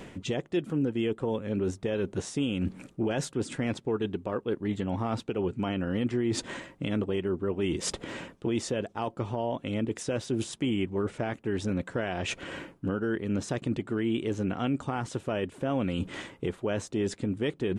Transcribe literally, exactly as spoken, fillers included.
ejected from the vehicle and was dead at the scene. West was transported to Bartlett Regional Hospital with minor injuries and later released. Police said alcohol and excessive speed were factors in the crash. Murder in the second degree is an unclassified felony. If West is convicted,